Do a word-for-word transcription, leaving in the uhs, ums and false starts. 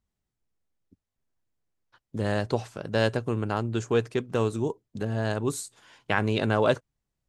ده تحفة، ده تاكل من عنده شوية كبدة وسجق، ده بص. يعني انا اوقات